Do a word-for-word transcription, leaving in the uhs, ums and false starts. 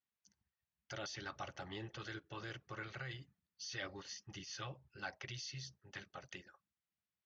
Tras el apartamiento del poder por el rey, se agudizó la crisis del partido.